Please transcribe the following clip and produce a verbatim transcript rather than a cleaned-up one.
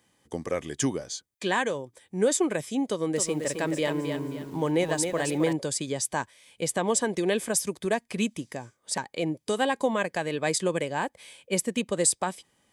Comprar lechugas. Claro, no es un recinto donde se intercambian, se intercambian monedas, monedas por alimentos por... y ya está. Estamos ante una infraestructura crítica. O sea, en toda la comarca del Baix Llobregat, este tipo de espacio